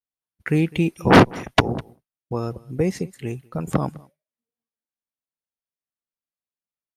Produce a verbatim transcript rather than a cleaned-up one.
Treaty of Espoo were basically confirmed.